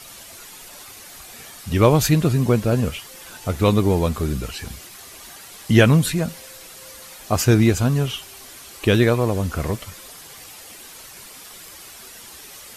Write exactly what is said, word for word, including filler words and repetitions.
Llevaba ciento cincuenta años actuando como banco de inversión y anuncia hace diez años que ha llegado a la bancarrota.